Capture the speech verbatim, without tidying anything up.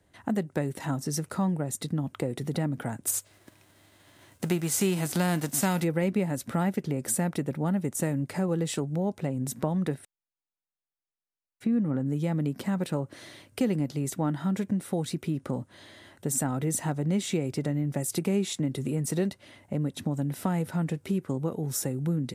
and that both houses of Congress did not go to the Democrats. The B B C has learned that Saudi Arabia has privately accepted that one of its own coalition warplanes bombed a funeral in the Yemeni capital, killing at least one hundred forty people. The Saudis have initiated an investigation into the incident, in which more than five hundred people were also wounded.